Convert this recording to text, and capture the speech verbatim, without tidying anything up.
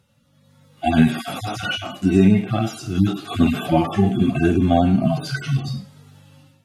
Ein Verfasserschaftslemipass wird von der Forschung im Allgemeinen ausgeschlossen.